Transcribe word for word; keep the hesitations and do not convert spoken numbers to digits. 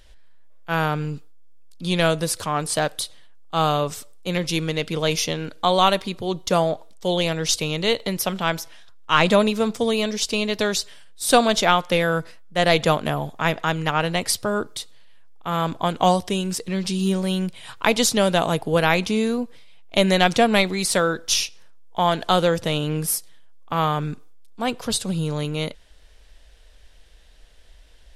um, you know, this concept of energy manipulation. A lot of people don't fully understand it, and sometimes I don't even fully understand it. There's so much out there that I don't know. I, I'm not an expert um, on all things energy healing. I just know that, like, what I do, and then I've done my research on other things, um, like crystal healing. It